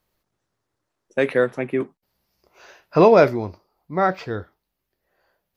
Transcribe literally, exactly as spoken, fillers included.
Take care. Thank you. Hello everyone, Mark here.